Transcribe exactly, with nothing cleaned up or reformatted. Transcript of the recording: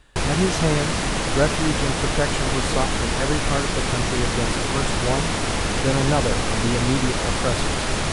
At his hands, refuge and protection were sought from every part of the country against first one, then another of the immediate oppressors.